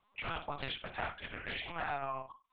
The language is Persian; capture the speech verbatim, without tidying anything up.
چون خودش به تبدیل رژیم عراق